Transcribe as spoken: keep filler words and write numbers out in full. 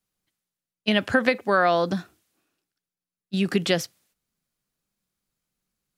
in a perfect world, you could just